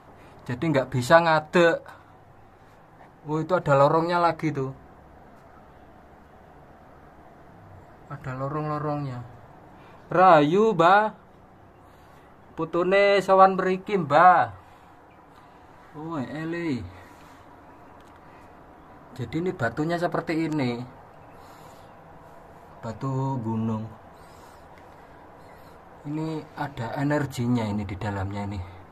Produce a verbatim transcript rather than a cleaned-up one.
jadi nggak bisa ngadek. Oh, itu ada lorongnya lagi tuh, ada lorong-lorongnya. Rayu Mbah, putune sawan mriki Mbah. Oh ele, jadi ini batunya seperti ini, batu gunung. Ini ada energinya ini di dalamnya ini.